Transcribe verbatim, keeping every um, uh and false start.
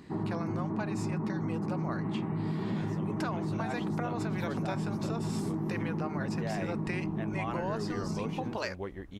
que ela não parecia ter medo da morte. Então, mas é que pra você virar fantasma, você não precisa ter medo da morte, você precisa ter negócios incompletos.